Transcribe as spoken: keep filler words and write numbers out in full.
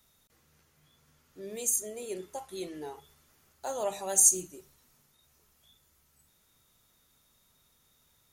Mmi-s-nni yenṭeq, yenna: Ad ruḥeɣ, a Sidi.